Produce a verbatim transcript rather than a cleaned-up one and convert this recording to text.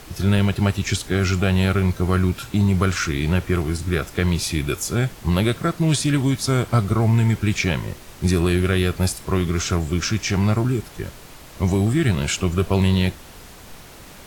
Длительное математическое ожидание рынка валют и небольшие, на первый взгляд, комиссии ДЦ многократно усиливаются огромными плечами, делая вероятность проигрыша выше, чем на рулетке. Вы уверены, что в дополнение